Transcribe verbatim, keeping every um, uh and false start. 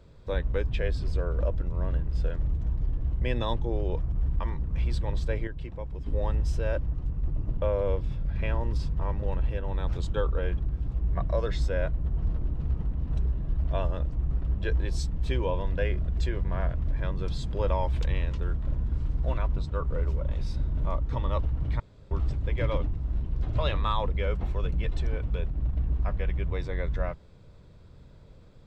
Like, both chases are up and running. So me and the uncle, I'm, he's going to stay here, keep up with one set of hounds. I'm going to head on out this dirt road. My other set, uh, it's two of them. They, two of my hounds have split off, and they're on out this dirt road a ways. Uh, coming up, kind of towards it. They got a, probably a mile to go before they get to it, but I've got a good ways I got to drive.